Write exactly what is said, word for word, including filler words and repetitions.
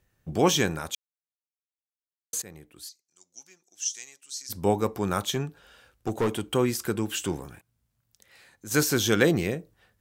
Божия начин спасението си, но губим общението си с Бога по начин, по който Той иска да общуваме. За съжаление,